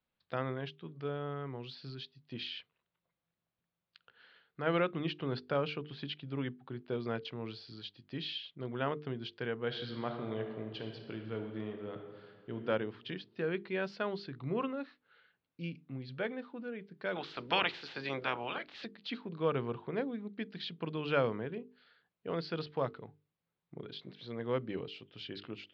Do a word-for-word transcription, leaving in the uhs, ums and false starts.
стане нещо, да може да се защитиш. Най-вероятно нищо не става, защото всички други покрай теб знаят, че може да се защитиш. На голямата ми дъщеря беше замахнало някакво момченце преди две години да я удари в училище. Тя вика, и аз само се гмурнах и му избегнах удара и така го съборих с един дабъл лек и се качих отгоре върху него и го питах, ще продължаваме ли? И он е се разплакал. Младеж, не го е била, защото ще изключи